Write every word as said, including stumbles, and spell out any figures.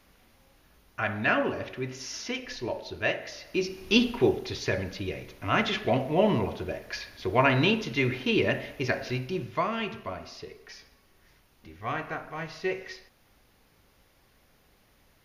I'm now left with six lots of x is equal to seventy-eight, and I just want one lot of x. So what I need to do here is actually divide by six. Divide that by six.